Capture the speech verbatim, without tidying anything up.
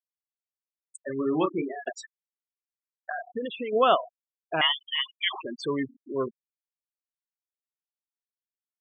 And we're looking at uh, finishing well. Uh, and so we've, we're